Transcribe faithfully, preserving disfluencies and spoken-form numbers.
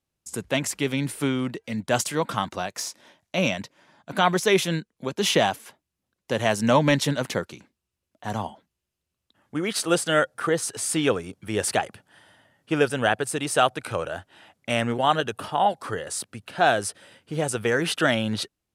It's the Thanksgiving food industrial complex and a conversation with a chef that has no mention of turkey at all. We reached listener Chris Seeley via Skype. He lives in Rapid City, South Dakota, and we wanted to call Chris because he has a very strange